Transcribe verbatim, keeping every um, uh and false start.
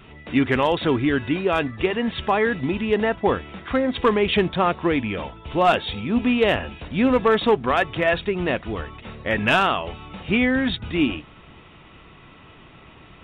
You can also hear Dee on Get Inspired Media Network, Transformation Talk Radio, plus U B N, Universal Broadcasting Network. And now, here's Dee.